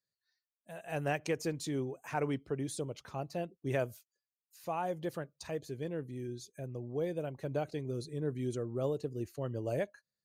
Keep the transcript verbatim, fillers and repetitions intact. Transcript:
And that gets into how do we produce so much content? We have five different types of interviews, and the way that I'm conducting those interviews are relatively formulaic.